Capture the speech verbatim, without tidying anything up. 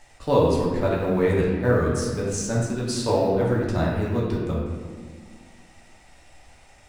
Clothes were cut in a way that harrowed Smith's sensitive soul every time he looked at them.